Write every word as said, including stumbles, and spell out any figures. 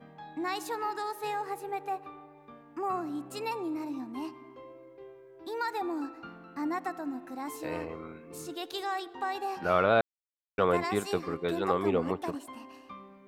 内緒の同棲を始めてもういちねんになるよね。今でもあなたとの暮らしは刺激がいっぱいで。La verdad no mentirte porque yo no miro mucho